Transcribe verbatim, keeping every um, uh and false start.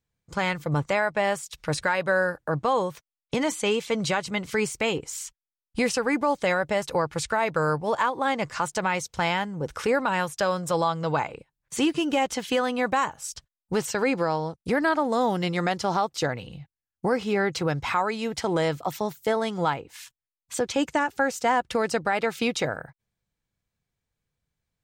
Plan from a therapist, prescriber, or both in a safe and judgment-free space. Your Cerebral therapist or prescriber will outline a customized plan with clear milestones along the way, so you can get to feeling your best. With Cerebral, you're not alone in your mental health journey. We're here to empower you to live a fulfilling life. So take that first step towards a brighter future.